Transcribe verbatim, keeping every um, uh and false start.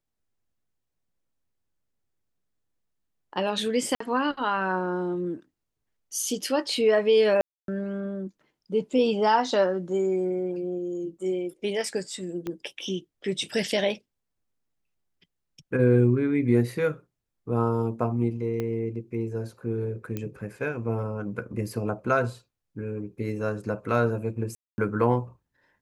Alors, je voulais savoir euh, si toi, tu avais euh, hum, des paysages, euh, des, des paysages que tu, qui- que tu préférais. Euh, oui, oui, bien sûr. Ben, parmi les, les paysages que, que je préfère, ben, ben, bien sûr la plage, le, le paysage de la plage avec le sable blanc.